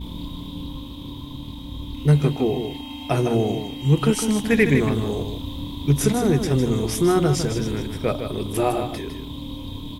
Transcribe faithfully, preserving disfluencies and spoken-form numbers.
なんかこう、あの、昔のテレビのあの、映らないチャンネルの砂嵐あるじゃないですか。あの、ザーっていう。